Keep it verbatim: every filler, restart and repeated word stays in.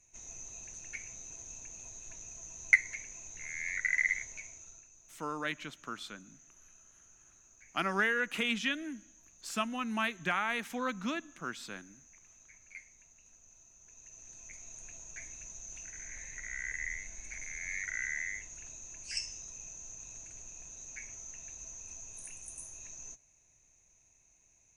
For a righteous person. On a rare occasion, someone might die for a good person.